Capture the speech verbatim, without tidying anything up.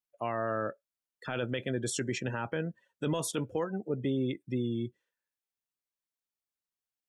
are kind of making the distribution happen. The most important would be the